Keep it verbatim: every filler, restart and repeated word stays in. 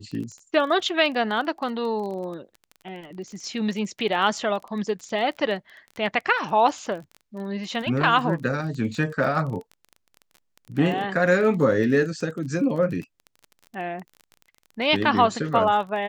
Se eu não estiver enganada, quando é, desses filmes inspirados, Sherlock Holmes, etcétera, tem até carroça. Não existia nem Não, é carro. verdade, não tinha carro. Bem, É, caramba, ele é do século dezenove. é. Nem a Bem, bem carroça que observado. falava